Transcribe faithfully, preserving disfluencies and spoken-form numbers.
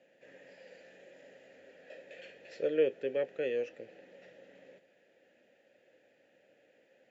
салют ты бабка ежка